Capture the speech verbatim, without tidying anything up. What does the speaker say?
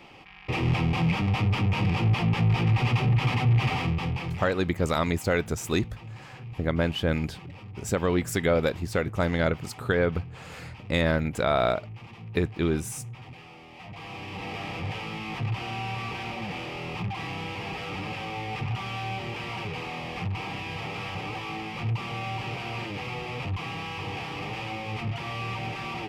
Partly because Ami started to sleep. I think I mentioned several weeks ago that he started climbing out of his crib, and uh, it, it was...